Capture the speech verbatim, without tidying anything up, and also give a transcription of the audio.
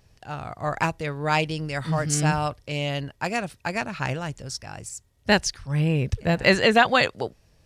uh, are out there writing their hearts mm-hmm. out, and I gotta I gotta highlight those guys. That's great. Yeah. That is is that what